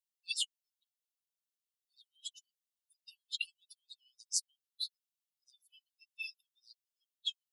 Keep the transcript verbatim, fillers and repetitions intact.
As his voice trembled, and tears came into his eyes and sparkled, as he felt that death was approaching.